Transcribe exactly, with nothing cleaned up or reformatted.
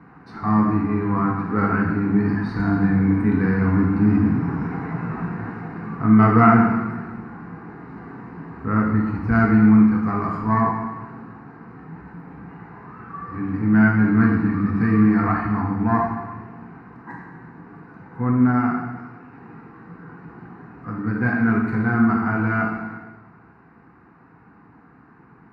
أصحابه وأتباعه بإحسان إلى يوم الدين. أما بعد، ففي كتاب منتقى الأخبار للإمام المجد بن تيمية رحمه الله كنا قد بدأنا الكلام على